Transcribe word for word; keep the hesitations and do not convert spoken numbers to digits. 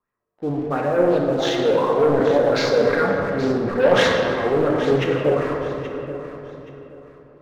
Compareu la nació a una terra seca i un bosc a una pluja forta.